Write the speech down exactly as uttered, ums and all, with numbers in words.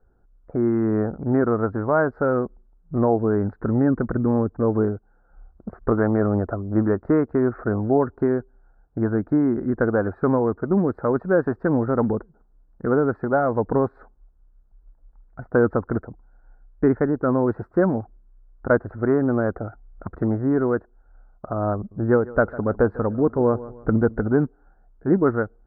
И мир развивается, новые инструменты придумывают, новые в программировании, там, библиотеки, фреймворки, языки и так далее. Все новое придумывается, а у тебя система уже работает. И вот это всегда вопрос остается открытым. Переходить на новую систему, тратить время на это, оптимизировать, сделать так, чтобы опять все работало, т.д. т.д. Либо же